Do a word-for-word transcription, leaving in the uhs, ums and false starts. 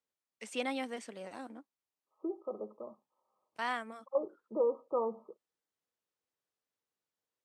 Cien años de soledad, ¿o no? Sí, correcto. Vamos. De estos